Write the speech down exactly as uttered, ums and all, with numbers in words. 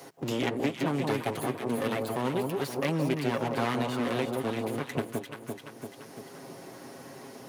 Die Entwicklung der gedrückten Elektronik ist eng mit der organischen Elektrolyt verknüpft.